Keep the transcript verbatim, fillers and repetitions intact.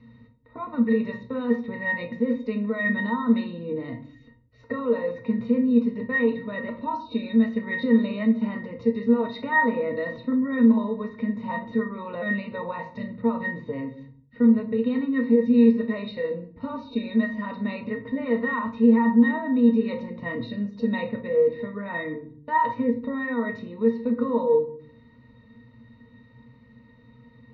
probably dispersed within existing Roman army units. Scholars continue to debate whether Postumus originally intended to dislodge Gallienus from Rome or was content to rule only the western provinces. From the beginning of his usurpation, Postumus had made it clear that he had no immediate intentions to make a bid for Rome, that his priority was for Gaul.